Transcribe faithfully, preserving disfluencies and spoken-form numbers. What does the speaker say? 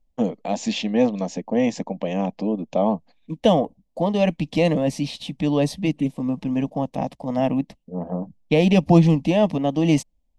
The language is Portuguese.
Assistir mesmo na sequência, acompanhar tudo e tal. Então, quando eu era pequeno, eu assisti pelo S B T, foi meu primeiro contato com Naruto. Aham. E aí, depois de um tempo, na adolescência,